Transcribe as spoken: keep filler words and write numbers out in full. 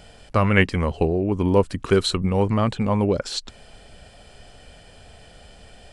Dominating the whole were the lofty cliffs of North Mountain on the west.